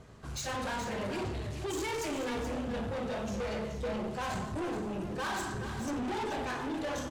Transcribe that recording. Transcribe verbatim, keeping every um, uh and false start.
Estamos à espera disso. Os Jets em United apontam-nos que é um caso público, um caso de muita